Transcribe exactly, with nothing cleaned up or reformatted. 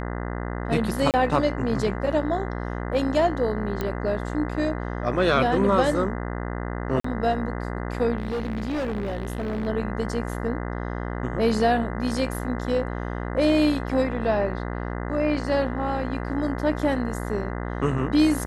Yani bize tat, yardım tat... etmeyecekler ama engel de olmayacaklar. Çünkü ama yardım yani lazım. Ben, ama ben bu köylüleri biliyorum yani. Sen onlara gideceksin. Ejder diyeceksin ki ey köylüler, bu ejderha yıkımın ta kendisi. Hı hı. Biz